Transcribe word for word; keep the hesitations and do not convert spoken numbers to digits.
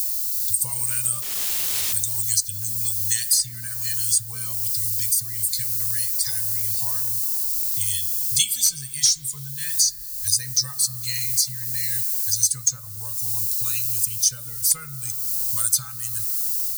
To follow that up, they go against the new look Nets here in Atlanta as well with their big three of Kevin Durant, Kyrie, and Harden. And defense is an issue for the Nets as they've dropped some games here and there as they're still trying to work on playing with each other. Certainly, by the time they end the